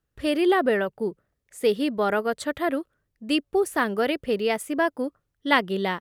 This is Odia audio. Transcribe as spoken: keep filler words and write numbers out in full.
ଫେରିଲାବେଳକୁ ସେହି ବରଗଛଠାରୁ ଦୀପୁ ସାଙ୍ଗରେ ଫେରି ଆସିବାକୁ ଲାଗିଲା ।